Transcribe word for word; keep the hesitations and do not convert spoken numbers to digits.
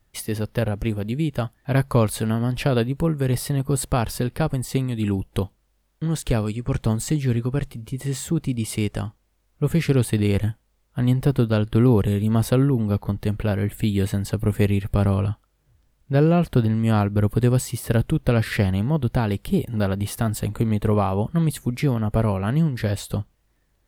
steso a terra privo di vita, raccolse una manciata di polvere e se ne cosparse il capo in segno di lutto. Uno schiavo gli portò un seggio ricoperto di tessuti di seta. Lo fecero sedere. Annientato dal dolore, rimase a lungo a contemplare il figlio senza proferir parola. Dall'alto del mio albero potevo assistere a tutta la scena in modo tale che, dalla distanza in cui mi trovavo, non mi sfuggiva una parola né un gesto.